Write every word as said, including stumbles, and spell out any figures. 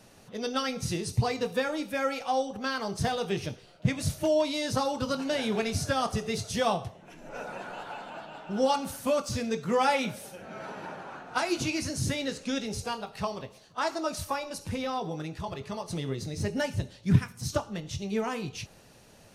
in the nineties, played a very, very old man on television. He was four years older than me when he started this job. One foot in the grave. Ageing isn't seen as good in stand-up comedy. I had the most famous P R woman in comedy come up to me recently and said, Nathan, you have to stop mentioning your age.